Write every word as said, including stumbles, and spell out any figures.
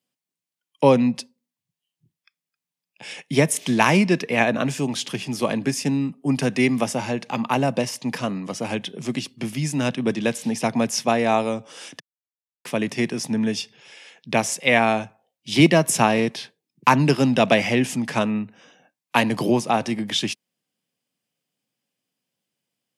Und jetzt leidet er in Anführungsstrichen so ein bisschen unter dem, was er halt am allerbesten kann, was er halt wirklich bewiesen hat über die letzten, ich sag mal, zwei Jahre. Die Qualität ist nämlich, dass er jederzeit anderen dabei helfen kann, eine großartige Geschichte